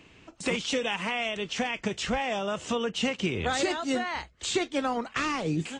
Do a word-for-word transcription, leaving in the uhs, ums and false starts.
They should have had a tractor trailer full of chickens. Right chicken, out back. Chicken on ice.